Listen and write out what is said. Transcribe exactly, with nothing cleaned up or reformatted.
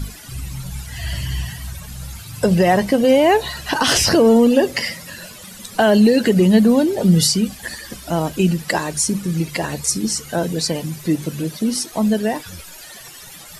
Werken weer, als gewoonlijk. Uh, leuke dingen doen, muziek, uh, educatie, publicaties. Uh, er zijn peuterbusjes onderweg.